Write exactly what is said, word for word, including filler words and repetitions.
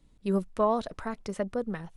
You have bought a practice at Budmouth.